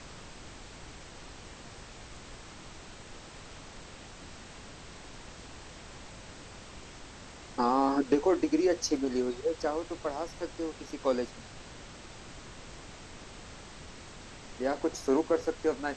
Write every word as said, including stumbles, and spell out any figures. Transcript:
हाँ देखो, डिग्री अच्छी मिली हुई है, चाहो तो पढ़ा सकते हो किसी कॉलेज में, या कुछ शुरू कर सकते हो अपना